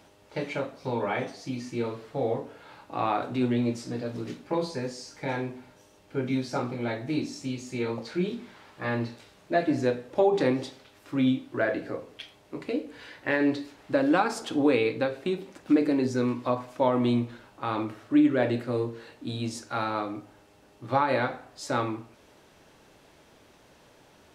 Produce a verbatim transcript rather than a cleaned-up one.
tetrachloride C C L four uh, during its metabolic process can produce something like this, C C L three, and that is a potent free radical. Okay, and the last way, the fifth mechanism of forming um, free radical is um, via some